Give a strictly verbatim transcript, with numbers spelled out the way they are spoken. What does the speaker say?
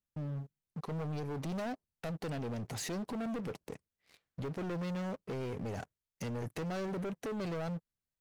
como mi rutina, tanto en alimentación como en deporte. Yo por lo menos, eh, mira, en el tema del deporte me levanto,